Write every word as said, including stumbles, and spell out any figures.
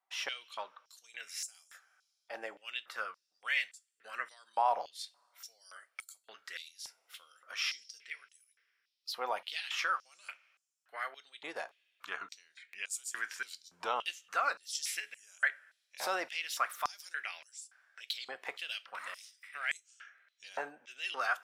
show called Queen of the South, and they wanted to rent one of our models for a couple of days for a shoot that they were doing. So we're like, yeah, sure, why not? Why wouldn't we do that? Yeah, who cares? Yeah, especially if it's done. It's done. It's just sitting there, yeah. right? Yeah. So they paid us like five hundred dollars. They came and picked it up one day, right? Yeah. And then they left.